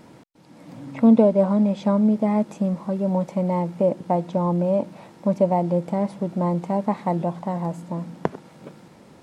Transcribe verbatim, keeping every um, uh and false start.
چون داده‌ها نشان می‌دهد تیم‌های متنوع و جامع، متولدتر، سودمندتر و خلاق‌تر هستند.